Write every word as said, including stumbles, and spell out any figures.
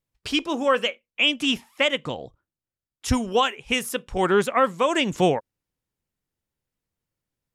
people who are the antithetical to what his supporters are voting for.